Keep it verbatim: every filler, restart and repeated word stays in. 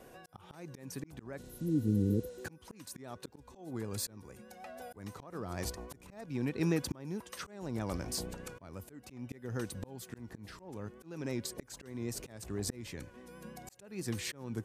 A high-density direct fusing unit completes the optical coal wheel assembly. When cauterized, the cab unit emits minute trailing elements, while a thirteen gigahertz Bolstron controller eliminates extraneous castorization. Studies have shown the